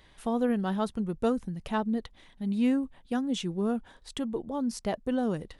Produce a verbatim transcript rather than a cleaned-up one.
Father and my husband were both in the cabinet, and you, young as you were, stood but one step below it.